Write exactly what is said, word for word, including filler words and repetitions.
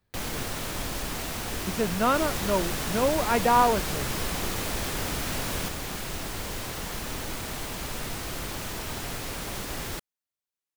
He says, no, no, no, no idolatry.